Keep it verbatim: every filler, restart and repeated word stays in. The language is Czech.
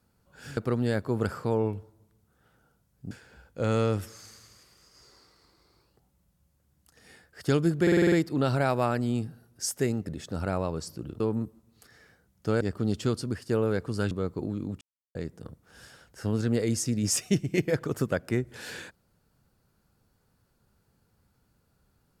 Je pro mě jako vrchol. Uh, chtěl bych být u nahrávání Sting, když nahrává ve studiu. To, to je jako něčeho, co bych chtěl jako zažít, jako učit. No. Samozřejmě A C D C, jako to taky.